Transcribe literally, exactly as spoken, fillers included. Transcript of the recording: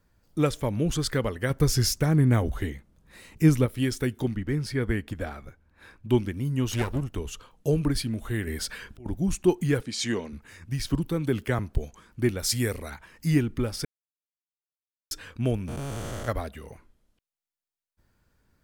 Las famosas cabalgatas están en auge. Es la fiesta y convivencia de Equidad, donde niños y adultos, hombres y mujeres, por gusto y afición, disfrutan del campo, de la sierra y el placer montar caballo.